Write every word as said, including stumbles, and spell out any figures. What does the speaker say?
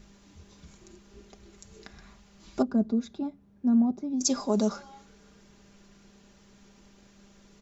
покатушки на мотовездеходах